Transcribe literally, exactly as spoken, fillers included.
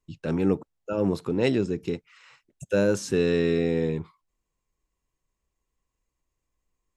y también lo comentábamos con ellos, de que estas, eh,